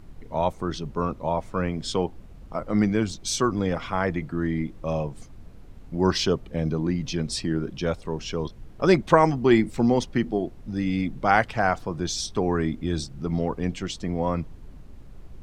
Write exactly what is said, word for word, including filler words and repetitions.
offers a burnt offering. So, I mean, there's certainly a high degree of worship and allegiance here that Jethro shows. I think probably for most people, the back half of this story is the more interesting one.